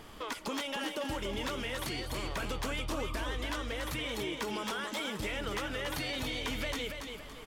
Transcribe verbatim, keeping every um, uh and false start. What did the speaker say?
Kumingala tomuli nino mesi Bantu tuikuta nino mesini Tu mama inje no no nesini Iveni